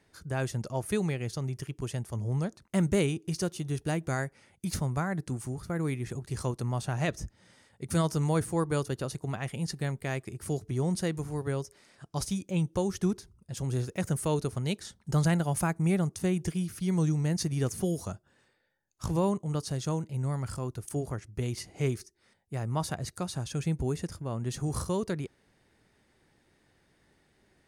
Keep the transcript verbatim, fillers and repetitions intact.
duizend al veel meer is dan die drie procent van honderd. En B is dat je dus blijkbaar iets van waarde toevoegt, waardoor je dus ook die grote massa hebt. Ik vind altijd een mooi voorbeeld, weet je, als ik op mijn eigen Instagram kijk, ik volg Beyoncé bijvoorbeeld. Als die één post doet, en soms is het echt een foto van niks, dan zijn er al vaak meer dan twee, drie, vier miljoen mensen die dat volgen. Gewoon omdat zij zo'n enorme grote volgersbase heeft. Ja, massa is kassa, zo simpel is het gewoon. Dus hoe groter die